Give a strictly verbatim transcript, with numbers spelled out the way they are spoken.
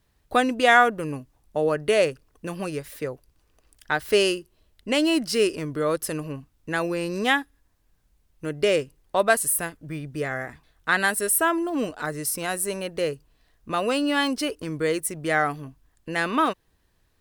Kwan biara do no, ɔwɔ dɛ ne ho yɛ fɛw. Afei, n'ani gyee mbrɛ ɔte no ho, na wanya no dɛ ɔbɛsesa biribiara. Anansesɛm no mu adesuadze ne dɛ, ma w'enyiwa ngye mbrɛ ete biara ho, na ma